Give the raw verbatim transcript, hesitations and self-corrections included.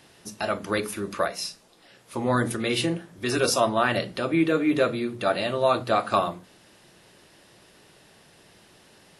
at a breakthrough price. For more information, visit us online at w w w dot analog dot com.